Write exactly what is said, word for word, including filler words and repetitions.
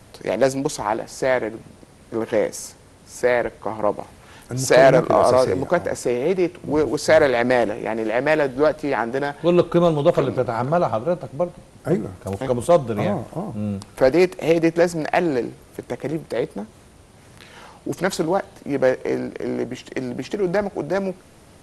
يعني لازم نبص على سعر الغاز، سعر الكهرباء، سعر الاراضي، المكونات الاساسيه هي دي، وسعر العماله. يعني العماله دلوقتي عندنا كل القيمه المضافه اللي بتتحملها حضرتك برضه ايوه كمصدر يعني اه اه فديت هي دي لازم نقلل في التكاليف بتاعتنا، وفي نفس الوقت يبقى اللي اللي بيشتري قدامك قدامه